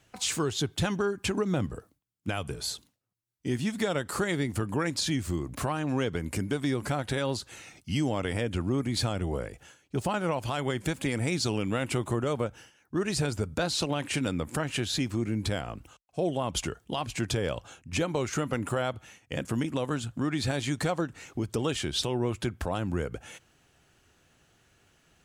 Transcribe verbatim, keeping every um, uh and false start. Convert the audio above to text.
Watch for September to remember. Now this. If you've got a craving for great seafood, prime rib, and convivial cocktails, you want to head to Rudy's Hideaway. You'll find it off Highway fifty in Hazel in Rancho Cordova. Rudy's has the best selection and the freshest seafood in town. Whole lobster, lobster tail, jumbo shrimp and crab, and for meat lovers, Rudy's has you covered with delicious slow-roasted prime rib.